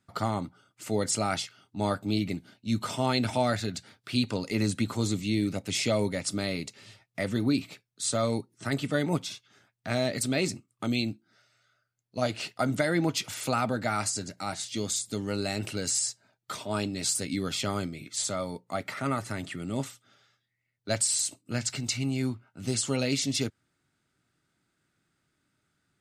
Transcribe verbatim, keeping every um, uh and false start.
com forward slash Mark Megan. You kind-hearted people, it is because of you that the show gets made every week. So thank you very much. Uh, it's amazing. I mean, like, I'm very much flabbergasted at just the relentless kindness that you are showing me. So I cannot thank you enough. Let's, let's continue this relationship.